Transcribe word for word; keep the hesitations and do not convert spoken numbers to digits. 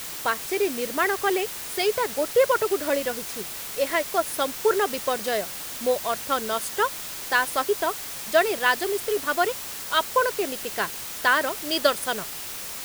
ପାଚେରୀ ନିର୍ମାଣ କଲେ ସେଇଟା ଗୋଟିଏ ପଟକୁ ଢଳି ରହିଛି। ଏହା ଏକ ସମ୍ପୂର୍ଣ୍ଣ ବିପର୍ଯ୍ୟୟ। ମୋ ଅର୍ଥ ନଷ୍ଟ, ତା ସହିତ ଜଣେ ରାଜମିସ୍ତ୍ରୀ ଭାବରେ ଆପଣ କେମିତିକା ତାର ନିଦର୍ଶନ।